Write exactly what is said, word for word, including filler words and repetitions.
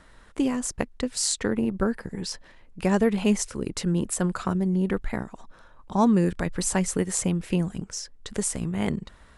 the aspect of sturdy burghers, gathered hastily to meet some common need or peril, all moved by precisely the same feelings, to the same end.